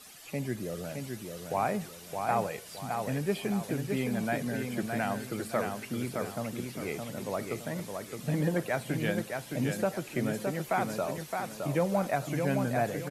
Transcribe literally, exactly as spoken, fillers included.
Change your deodorant. Change your deodorant. Why? Why? Phthalates. Phthalates. In addition Phthalates. to in being a nightmare being to pronounce because they start with P, but sound like a T H. Never like those things. They mimic estrogen, and this stuff accumulates in your fat cells. You don't want estrogen mimetics.